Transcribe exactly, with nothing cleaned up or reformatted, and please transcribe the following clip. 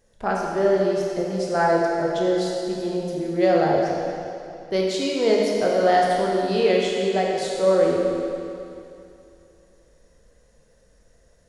Possibilities in these lives are just beginning to be realized. The achievements of the last twenty years read like a story.